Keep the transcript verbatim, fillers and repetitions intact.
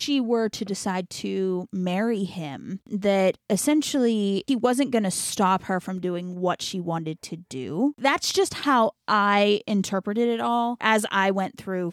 she were to decide to marry him, that essentially he wasn't going to stop her from doing what she wanted to do. That's just how I interpreted it all as I went through